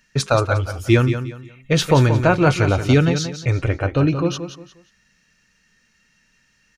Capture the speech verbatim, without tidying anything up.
Esta organización es fomentar las relaciones entre católicos